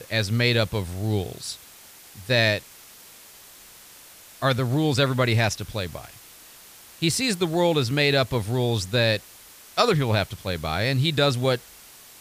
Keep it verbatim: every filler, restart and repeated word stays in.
as made up of rules that are the rules everybody has to play by. He sees the world as made up of rules that other people have to play by, and he does what